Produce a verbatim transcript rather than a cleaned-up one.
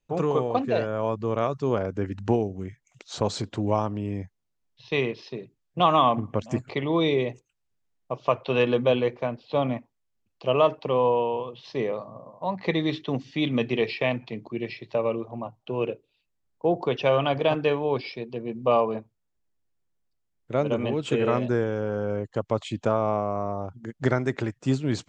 Comunque, Altro quando che è? ho adorato è David Bowie. Non so se tu ami Sì, sì. No, in no, particolare. anche lui ha fatto delle belle canzoni. Tra l'altro, sì, ho ho anche rivisto un film di recente in cui recitava lui come attore. Comunque c'aveva una grande voce, David Bowie, Grande voce, veramente grande capacità, g- grande eclettismo di